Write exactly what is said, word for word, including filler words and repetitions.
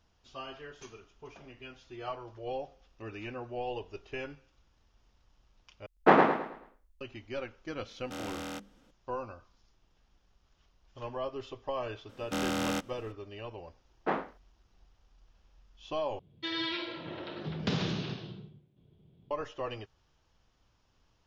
side there so that it's pushing against the outer wall or the inner wall of the tin. Uh, like you get a get a simpler burner, and I'm rather surprised that that did much better than the other one. So water starting at